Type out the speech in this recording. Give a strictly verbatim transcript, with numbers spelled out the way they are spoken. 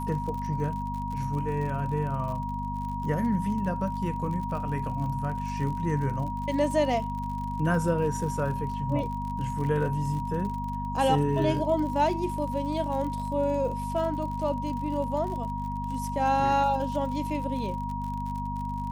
c'était le Portugal. Je voulais aller à... Il y a une ville là-bas qui est connue par les grandes vagues. J'ai oublié le nom. C'est Nazaré. Nazaré, c'est ça, effectivement. Oui. Je voulais la visiter. Alors, c'est... pour les grandes vagues, il faut venir entre fin d'octobre, début novembre, jusqu'à oui. janvier-février.